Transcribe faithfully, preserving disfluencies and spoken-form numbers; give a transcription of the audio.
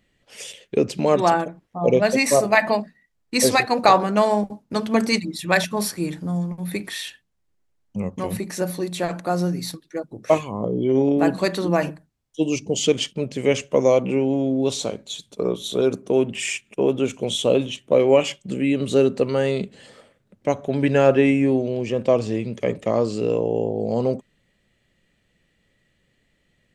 Eu tomar-te. Claro. Oh, Ora, mas isso vai com, isso vai com calma, não, não te martirizes, vais conseguir. Não, não fiques, não ok. fiques aflito já por causa disso, não te Ah, preocupes. Vai eu correr tudo bem. todos os conselhos que me tiveres para dar, eu aceito. Está a ser todos, todos os conselhos. Pá, eu acho que devíamos era também para combinar aí um jantarzinho cá em casa ou, ou num